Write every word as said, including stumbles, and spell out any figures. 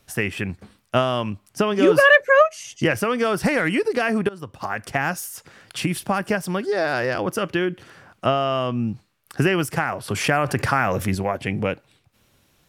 station. Um, someone goes, you got approached? Yeah, someone goes, hey, are you the guy who does the podcasts, Chiefs podcast? I'm like, yeah, yeah. What's up, dude? Um, his name was Kyle, so shout out to Kyle if he's watching. But